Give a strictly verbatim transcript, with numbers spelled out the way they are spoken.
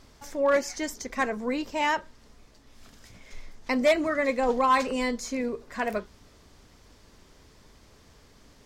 for us just to kind of recap. And then we're going to go right into kind of a